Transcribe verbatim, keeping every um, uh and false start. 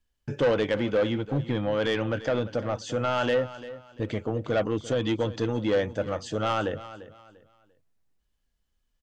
settore, capito? Io comunque mi muoverei in un mercato internazionale perché comunque la produzione di contenuti è internazionale.